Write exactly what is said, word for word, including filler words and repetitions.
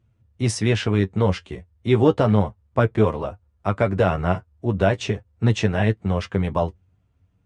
И свешивает ножки, и вот оно, поперло, а когда она, удача, начинает ножками болтать.